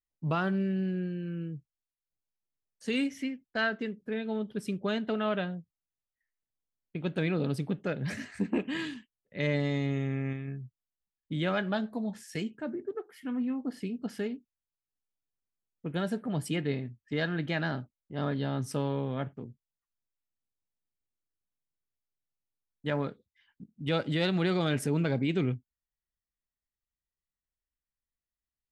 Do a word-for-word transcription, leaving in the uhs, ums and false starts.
Van. Sí, sí, está, tiene, tiene como entre cincuenta una hora. Cincuenta minutos, no cincuenta horas. Eh, y ya van, van como seis capítulos, si no me equivoco, cinco, seis. Porque van a ser como siete. Si ya no le queda nada. Ya, ya avanzó harto. Ya, we- yo, yo él murió como en el segundo capítulo.